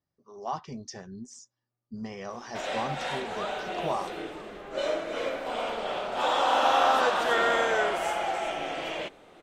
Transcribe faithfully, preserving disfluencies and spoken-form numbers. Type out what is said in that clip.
Lockington's mail has gone to the Pequot.